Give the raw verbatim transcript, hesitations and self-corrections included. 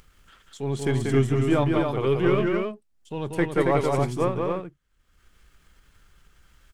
Sonra senin gözün bir anda kararıyor. Sonra tekrar açtığında